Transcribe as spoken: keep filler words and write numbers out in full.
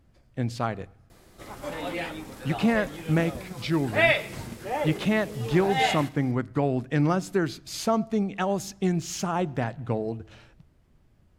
inside it. You can't make jewelry. You can't gild something with gold unless there's something else inside that gold